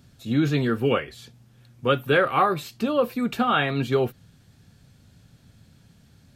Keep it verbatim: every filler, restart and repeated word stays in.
It's using your voice. But there are still a few times you'll